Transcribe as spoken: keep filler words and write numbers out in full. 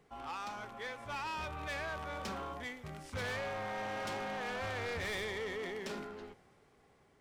I guess I'll never be the same.